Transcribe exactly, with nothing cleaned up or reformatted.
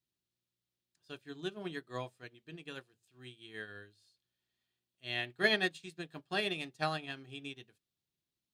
So if you're living with your girlfriend, you've been together for three years, and granted, she's been complaining and telling him he needed to